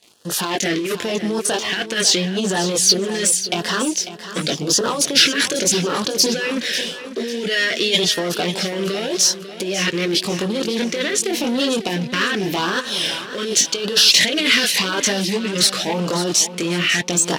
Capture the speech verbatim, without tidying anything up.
Vater Leopold Mozart hat das Genie seines Sohnes erkannt und auch ein bisschen ausgeschlachtet, das muss man auch dazu sagen. Oder Erich Wolfgang Korngold, der hat nämlich komponiert, während der Rest der Familie beim Baden war. Und der gestrenge Herr Vater Julius Korngold, der hat das da